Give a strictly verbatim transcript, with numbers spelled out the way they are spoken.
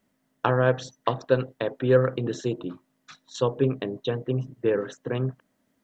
Arabs often appear in the city, shopping and chanting their strength.